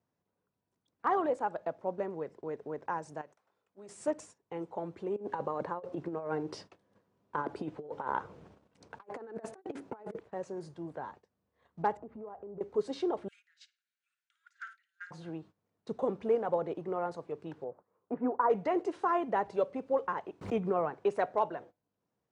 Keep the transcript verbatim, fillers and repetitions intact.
I always have a problem with, with, with us that we sit and complain about how ignorant our people are. I can understand if private persons do that, but if you are in the position of leadership, you don't have the luxury to complain about the ignorance of your people. If you identify that your people are ignorant, it's a problem.